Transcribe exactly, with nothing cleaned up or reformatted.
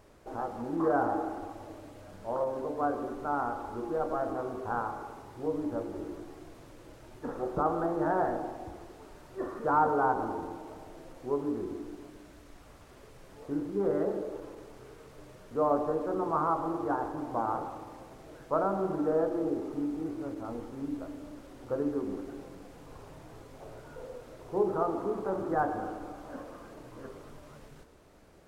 Hamiya orang kepala kita रुपया पैसा भी था वो भी सब वो कम नहीं है चार लाख वो भी दे इसलिए जो चैतन्य महाप्रभु के आशीर्वाद परम विजय के श्री कृष्ण संकीर्तन करेंगे खूब संकीर्तन किया था